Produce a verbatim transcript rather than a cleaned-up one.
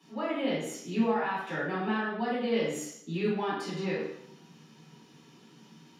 what it is you are after, no matter what it is you want to do.